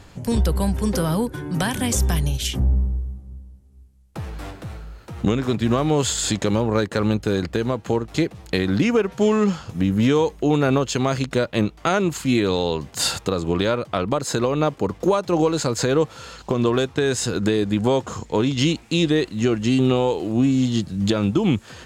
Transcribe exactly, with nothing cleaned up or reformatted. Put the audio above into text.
punto com punto a u barra Spanish. Bueno, y continuamos y cambiamos radicalmente del tema porque el Liverpool vivió una noche mágica en Anfield tras golear al Barcelona por cuatro goles al cero con dobletes de Divock Origi y de Georginio Wijnaldum.